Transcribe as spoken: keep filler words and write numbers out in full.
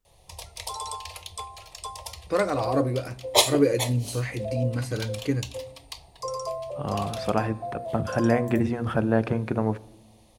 اتفرج على عربي بقى، عربي قديم، صلاح الدين مثلا كده. اه صراحة، طب ما نخليها انجليزي ونخليها كان كده.